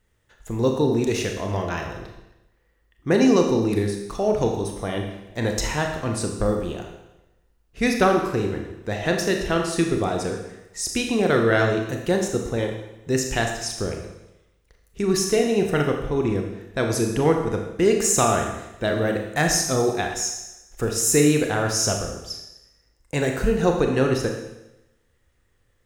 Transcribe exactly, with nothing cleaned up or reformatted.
From local leadership on Long Island. Many local leaders called Hochul's plan an attack on suburbia. Here's Don Clavin, the Hempstead Town Supervisor, speaking at a rally against the plan this past spring. He was standing in front of a podium that was adorned with a big sign that read S O S, for Save Our Suburbs. And I couldn't help but notice that